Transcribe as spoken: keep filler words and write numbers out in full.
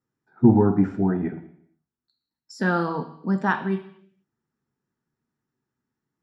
who were before you. So with that re-